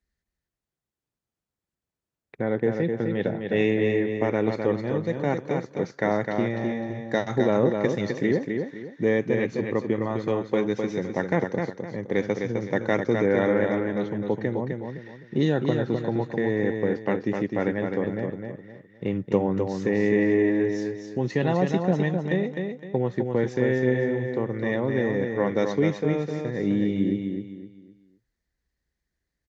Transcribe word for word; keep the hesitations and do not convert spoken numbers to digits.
Claro que sí, pues mira, eh, para los torneos de cartas, pues cada quien, cada jugador que se inscribe debe tener su propio mazo pues de sesenta cartas. Entre esas sesenta cartas debe haber al menos un Pokémon y ya con eso es como que puedes participar en el torneo. Entonces, funciona básicamente como si fuese un torneo de rondas suizas y